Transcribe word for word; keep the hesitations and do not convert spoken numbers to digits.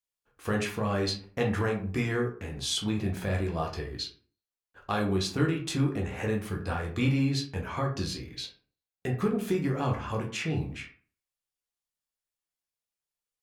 French fries, and drank beer and sweet and fatty lattes. I was thirty-two and headed for diabetes and heart disease, and couldn't figure out how to change.